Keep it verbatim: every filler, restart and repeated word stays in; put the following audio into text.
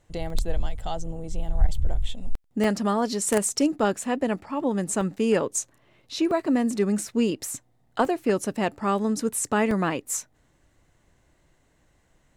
damage that it might cause in Louisiana rice production. The entomologist says stink bugs have been a problem in some fields. She recommends doing sweeps. Other fields have had problems with spider mites.